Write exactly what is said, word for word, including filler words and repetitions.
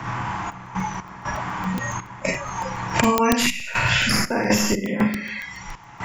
Палач, шестая серия.